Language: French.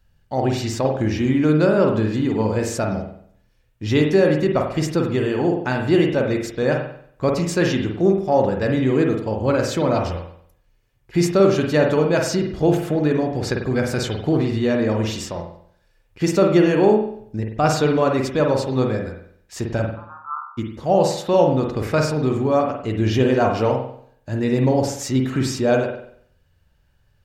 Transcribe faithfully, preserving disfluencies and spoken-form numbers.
enrichissant que j'ai eu l'honneur de vivre récemment. J'ai été invité par Christophe Guerrero, un véritable expert, quand il s'agit de comprendre et d'améliorer notre relation à l'argent. Christophe, je tiens à te remercier profondément pour cette conversation conviviale et enrichissante. Christophe Guerrero n'est pas seulement un expert dans son domaine, c'est un qui transforme notre façon de voir et de gérer l'argent, un élément si crucial